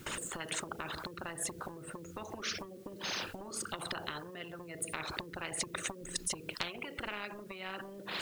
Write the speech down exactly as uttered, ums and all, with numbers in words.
Restzeit von achtunddreißig Komma fünf Wochenstunden muss auf der Anmeldung jetzt achtunddreißig Komma fünfzig eingetragen werden.